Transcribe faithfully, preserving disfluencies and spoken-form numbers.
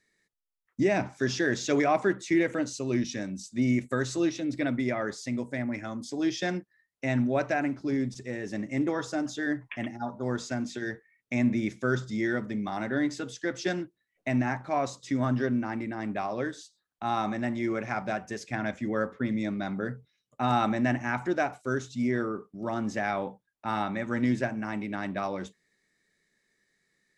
Yeah, for sure. So we offer two different solutions. The first solution is going to be our single family home solution. And what that includes is an indoor sensor, an outdoor sensor, and the first year of the monitoring subscription. And that costs two hundred ninety-nine dollars. Um, and then you would have that discount if you were a premium member. Um, and then after that first year runs out, um, it renews at ninety-nine dollars.